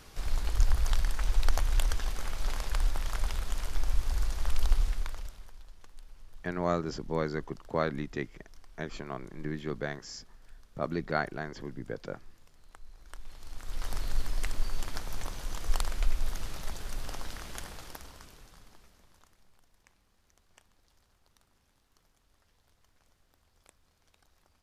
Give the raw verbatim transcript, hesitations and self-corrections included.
And while the supervisor could quietly take action on individual banks, public guidelines would be better.